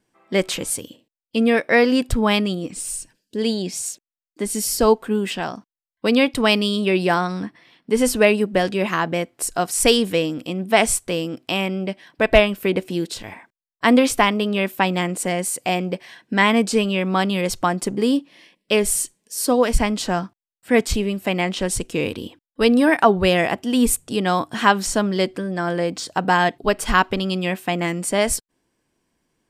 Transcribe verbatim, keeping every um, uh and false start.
literacy. In your early twenties, please, this is so crucial. When you're twenty, you're young. This is where you build your habits of saving, investing, and preparing for the future. Understanding your finances and managing your money responsibly is so essential for achieving financial security. When you're aware, at least, you know, have some little knowledge about what's happening in your finances,